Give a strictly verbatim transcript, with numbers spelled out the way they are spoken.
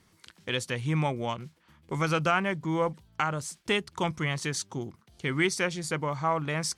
It is the Himo one. Professor Daniel grew up at a state comprehensive school. He researches about how landscape